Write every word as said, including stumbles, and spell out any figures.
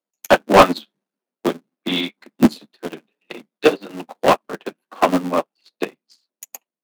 at once would be instituted a dozen cooperative Commonwealth states.